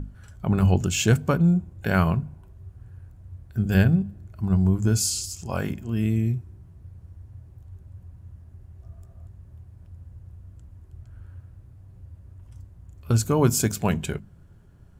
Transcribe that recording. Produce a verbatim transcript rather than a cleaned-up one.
I'm going to hold the shift button down, and then I'm going to move this slightly. Let's go with six point two.